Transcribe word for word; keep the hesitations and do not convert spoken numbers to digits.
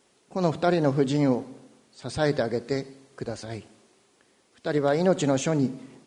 この二人の婦人を支えてあげてください。二人は命の書に